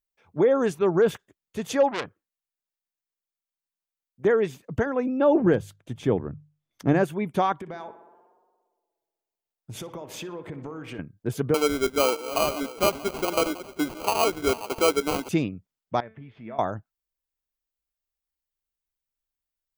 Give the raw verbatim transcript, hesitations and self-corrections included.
Where is the risk to children? There is apparently no risk to children. And as we've talked about, the so-called seroconversion, this ability to go uh, tested somebody who's positive for COVID nineteen by a P C R,